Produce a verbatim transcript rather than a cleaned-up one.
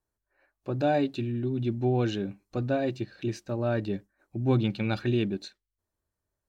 Подайте, люди Божии, подайте хлисталаде, убогеньким на хлебец.